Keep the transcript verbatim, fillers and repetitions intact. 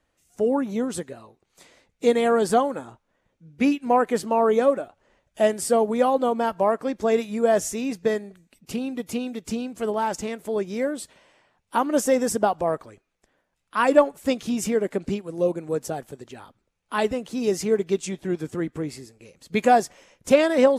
four years ago in Arizona, beat Marcus Mariota. And so we all know Matt Barkley played at U S C. He's been team to team to team for the last handful of years. I'm going to say this about Barkley. I don't think he's here to compete with Logan Woodside for the job. I think he is here to get you through the three preseason games because Tannehill